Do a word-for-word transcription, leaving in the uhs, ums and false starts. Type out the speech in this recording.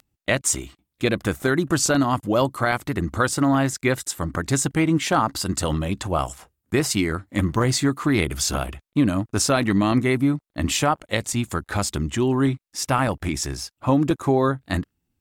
Etsy. Get up to thirty percent off well-crafted and personalized gifts from participating shops until May twelfth. This year, embrace your creative side. You know, the side your mom gave you. And shop Etsy for custom jewelry, style pieces, home decor, and